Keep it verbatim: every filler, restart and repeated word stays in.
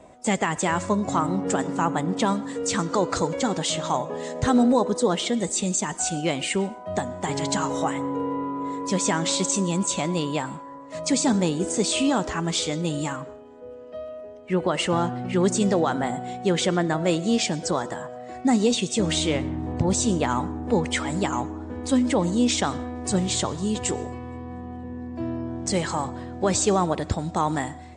在大家疯狂转发文章、抢购口罩的时候，他们默不作声地签下请愿书，等待着召唤。就像十七年前那样，就像每一次需要他们时那样。如果说如今的我们有什么能为医生做的，那也许就是不信谣、不传谣，尊重医生，遵守医嘱。最后，我希望我的同胞们